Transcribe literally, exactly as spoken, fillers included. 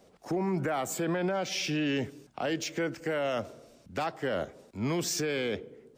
Cum de asemenea și aici cred că dacă nu se